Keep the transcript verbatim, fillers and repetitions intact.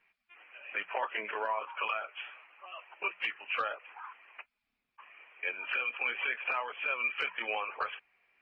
The parking garage collapsed with people trapped. And seven twenty-six, Tower seven fifty-one,